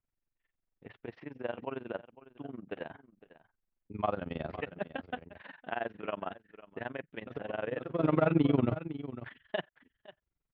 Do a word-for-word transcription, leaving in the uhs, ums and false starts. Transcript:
Especies de árboles de la tundra. Madre mía, madre mía. Madre mía. Ah, es broma, es broma. Déjame pensar, no te, a ver. No te puedo nombrar ni uno, ni uno.